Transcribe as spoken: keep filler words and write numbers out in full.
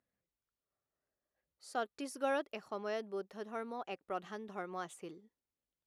ছত্তীশগড়ত এসময়ত বৌদ্ধ ধৰ্ম এক প্ৰধান ধৰ্ম আছিল।